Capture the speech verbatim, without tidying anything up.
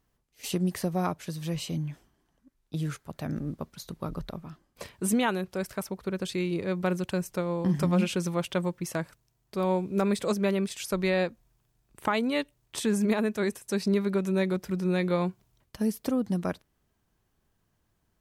się miksowała przez wrzesień i już potem po prostu była gotowa. Zmiany to jest hasło, które też jej bardzo często mhm. towarzyszy, zwłaszcza w opisach. To na myśl o zmianie myślisz sobie fajnie, czy zmiany to jest coś niewygodnego, trudnego? To jest trudne bardzo.